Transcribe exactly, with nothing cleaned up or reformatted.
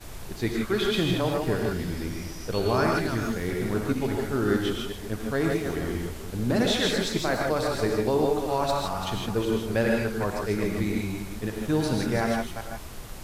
It's a Christian healthcare community that aligns with your faith and where people encourage and pray for you. And Medishare sixty-five plus is a low-cost option for those with Medicare Parts A and B, and it fills in the gaps